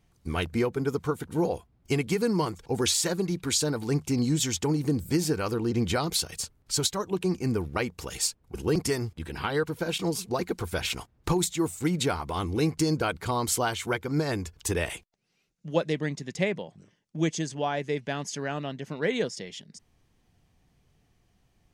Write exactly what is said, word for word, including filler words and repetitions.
might be open to the perfect role. In a given month, over seventy percent of LinkedIn users don't even visit other leading job sites. So start looking in the right place. With LinkedIn, you can hire professionals like a professional. Post your free job on linkedin dot com slash recommend today. What they bring to the table, which is why they've bounced around on different radio stations.